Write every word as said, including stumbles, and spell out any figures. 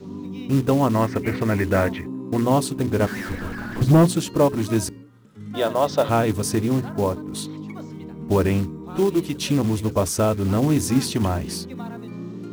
Então a nossa personalidade, o nosso temperamento, os nossos próprios desejos e a nossa raiva seriam hipócritas. Porém, tudo o que tínhamos no passado não existe mais.